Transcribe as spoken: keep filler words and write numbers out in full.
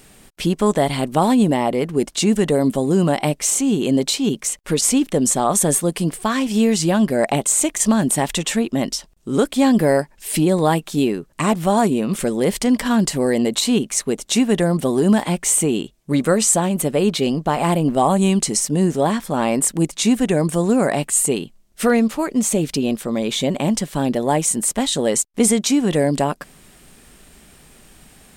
People that had volume added with Juvederm Voluma X C in the cheeks perceived themselves as looking five years younger at six months after treatment. Look younger, feel like you. Add volume for lift and contour in the cheeks with Juvederm Voluma X C. Reverse signs of aging by adding volume to smooth laugh lines with Juvederm Volure X C. For important safety information and to find a licensed specialist, visit Juvederm dot com.